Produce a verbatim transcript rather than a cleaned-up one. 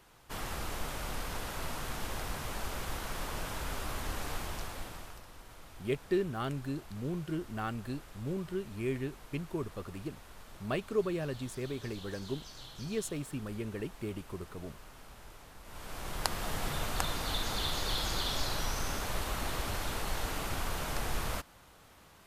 எட்டு நான்கு மூன்று நான்கு மூன்று ஏழு பின்கோடு பகுதியில் மைக்ரோபயாலஜி சேவைகளை வழங்கும் இஎஸ்ஐஸி மையங்களை தேடிக் கொடுக்கவும்.